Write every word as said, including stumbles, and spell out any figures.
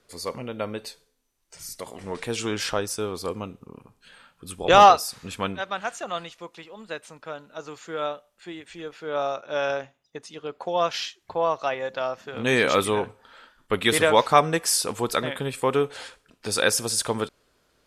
Was soll man denn damit? Das ist doch auch nur Casual-Scheiße. Was soll man... Wozu braucht ja, man das? Ich mein, man hat es ja noch nicht wirklich umsetzen können. Also für für für, für äh, jetzt ihre Core, Core-Reihe da. Für nee, für also bei Gears Weder of War kam nichts, obwohl es angekündigt nee. wurde. Das erste, was jetzt kommen wird,